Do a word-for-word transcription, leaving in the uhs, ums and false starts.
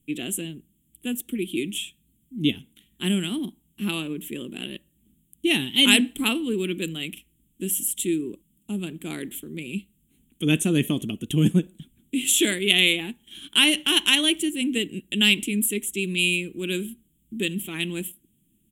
he doesn't. That's pretty huge. Yeah. I don't know how I would feel about it. Yeah. And I probably would have been like, this is too avant-garde for me. But that's how they felt about the toilet. Sure, yeah, yeah, yeah. I, I, I like to think that nineteen sixty me would have been fine with